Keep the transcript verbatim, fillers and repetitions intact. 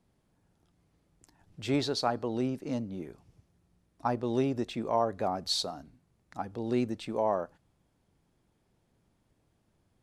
Jesus, I believe in you. I believe that you are God's Son. I believe that you are